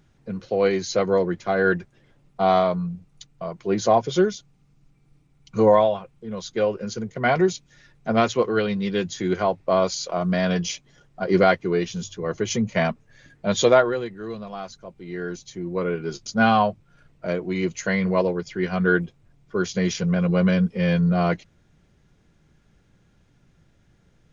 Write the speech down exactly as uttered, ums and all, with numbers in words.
employs several retired um, uh, police officers who are all, you know, skilled incident commanders. And that's what really needed to help us uh, manage uh, evacuations to our fishing camp. And so that really grew in the last couple of years to what it is now. Uh, we've trained well over three hundred First Nation men and women in uh,